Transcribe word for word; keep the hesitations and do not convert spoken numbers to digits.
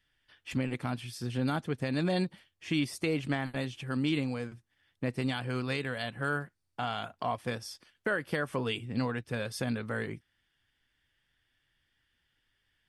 She made a conscious decision not to attend. And then she stage managed her meeting with Netanyahu later at her uh, office very carefully in order to send a very